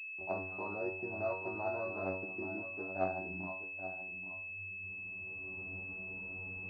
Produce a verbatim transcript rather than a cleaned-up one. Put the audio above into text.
آشغالایی که ناف منم رفته که لیست تحریمی